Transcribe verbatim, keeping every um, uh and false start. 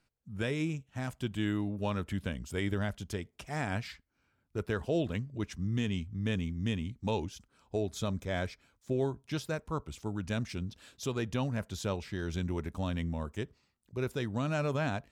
they have to do one of two things. They either have to take cash that they're holding, which many, many, many, most hold some cash for just that purpose, for redemptions, so they don't have to sell shares into a declining market. But if they run out of that,